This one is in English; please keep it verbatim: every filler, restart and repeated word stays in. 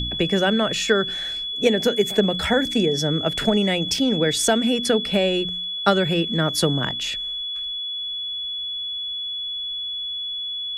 because I'm not sure, you know, it's, it's the McCarthyism of twenty nineteen where some hate's okay, other hate not so much.